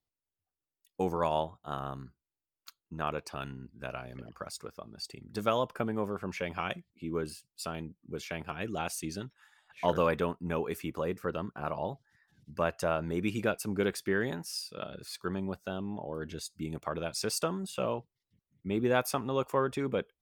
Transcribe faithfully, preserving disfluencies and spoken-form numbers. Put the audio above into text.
overall, um, not a ton that I am yeah. impressed with on this team. Develop coming over from Shanghai. He was signed with Shanghai last season, sure. although I don't know if he played for them at all. But uh, maybe he got some good experience uh, scrimming with them or just being a part of that system. So maybe that's something to look forward to. But